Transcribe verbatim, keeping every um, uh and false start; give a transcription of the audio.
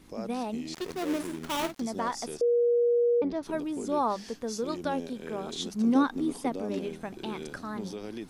Then she told Missus Carlton about a and of her resolve that the little darky girl should not be separated from Aunt Connie.